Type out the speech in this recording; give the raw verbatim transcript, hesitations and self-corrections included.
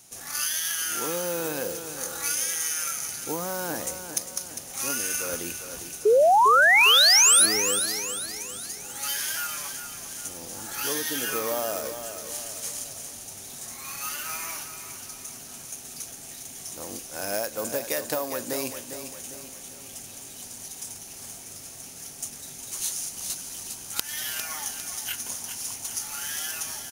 What? Why? Come here, buddy. Yes. Oh, let's go look in the garage. Don't, uh, don't take that tone with me.